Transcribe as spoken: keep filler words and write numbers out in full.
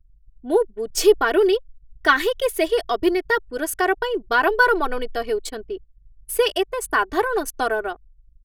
ମୁଁ ବୁଝିପାରୁନି କାହିଁକି ସେହି ଅଭିନେତା ପୁରସ୍କାର ପାଇଁ ବାରମ୍ବାର ମନୋନୀତ ହେଉଛନ୍ତି। ସେ ଏତେ ସାଧାରଣ ସ୍ତରର।